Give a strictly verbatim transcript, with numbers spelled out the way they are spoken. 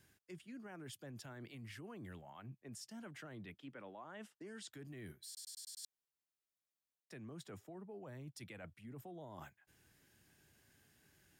If you'd rather spend time enjoying your lawn instead of trying to keep it alive, there's good news. And most affordable way to get a beautiful lawn.